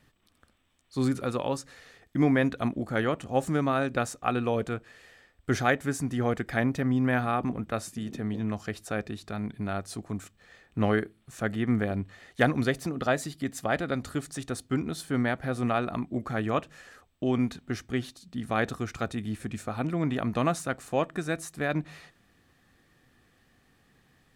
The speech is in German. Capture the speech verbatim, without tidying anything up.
So sieht es also aus im Moment am U K J. Hoffen wir mal, dass alle Leute Bescheid wissen, die heute keinen Termin mehr haben und dass die Termine noch rechtzeitig dann in naher Zukunft neu vergeben werden. Jan, um sechzehn Uhr dreißig geht es weiter, dann trifft sich das Bündnis für mehr Personal am U K J und bespricht die weitere Strategie für die Verhandlungen, die am Donnerstag fortgesetzt werden.